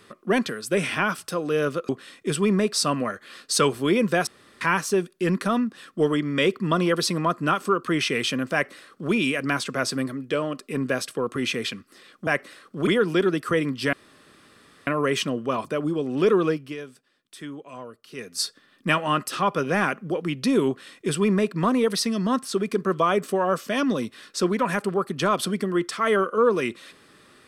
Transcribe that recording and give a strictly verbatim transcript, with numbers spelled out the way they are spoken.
renters. They have to live is we make somewhere. So if we invest passive income where we make money every single month, not for appreciation. In fact, we at Master Passive Income don't invest for appreciation. In fact, we are literally creating generational wealth that we will literally give to our kids. Now, on top of that, what we do is we make money every single month so we can provide for our family, so we don't have to work a job, so we can retire early.